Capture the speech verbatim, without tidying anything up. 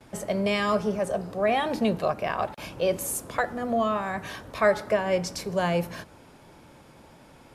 And now he has a brand new book out. It's part memoir, part guide to life.